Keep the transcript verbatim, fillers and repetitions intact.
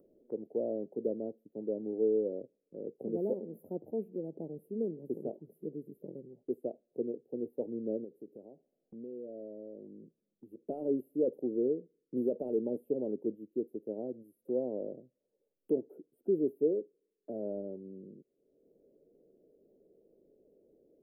comme quoi un Kodama qui tombait amoureux. Euh, euh, ah bah là, forme... on se rapproche de l'apparence humaine. Là, c'est ça. Il y a des histoires d'amour. C'est ça. Prenez, prenez forme humaine, et cetera. Mais euh, j'ai pas réussi à trouver, mis à part les mentions dans le Kojiki, et cetera, d'histoire. Euh... Donc, ce que j'ai fait. Euh,